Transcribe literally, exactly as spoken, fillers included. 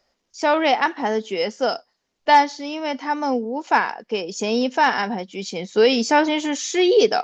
肖瑞安排了角色，但是因为他们无法给嫌疑犯安排剧情，所以肖星是失忆的。